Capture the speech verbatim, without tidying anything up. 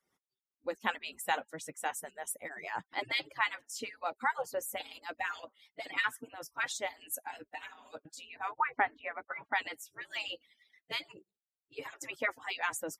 with kind of being set up for success in this area. And then kind of to what Carlos was saying about then asking those questions about, do you have a boyfriend? Do you have a girlfriend? It's really, then you have to be careful how you ask those